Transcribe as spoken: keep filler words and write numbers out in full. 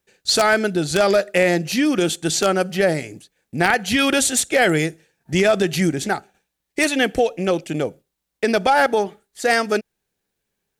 Simon the Zealot, and Judas, the son of James. Not Judas Iscariot, the other Judas. Now, here's an important note to note. In the Bible, Sam Van